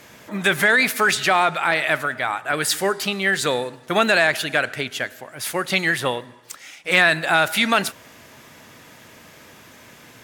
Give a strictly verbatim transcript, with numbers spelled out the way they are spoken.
The very first job I ever got, I was fourteen years old, the one that I actually got a paycheck for. I was fourteen years old, and a few months